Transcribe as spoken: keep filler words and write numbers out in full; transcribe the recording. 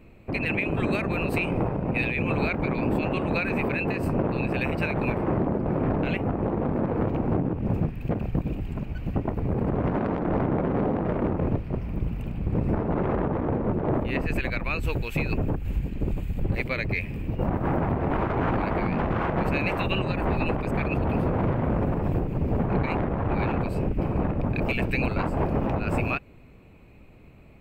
En el mismo lugar, bueno, sí, en el mismo lugar, pero son dos lugares diferentes donde se les echa de comer. ¿Vale? Y ese es el garbanzo cocido. Ahí para que, para que vean. O sea, en estos dos lugares podemos pescar nosotros. Ok, bueno, pues aquí les tengo las, las imágenes.